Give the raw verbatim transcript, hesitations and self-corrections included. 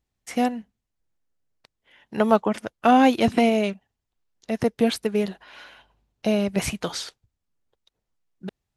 Acción. No me acuerdo. Ay, es de, es de Pierce DeVille. Eh, besitos.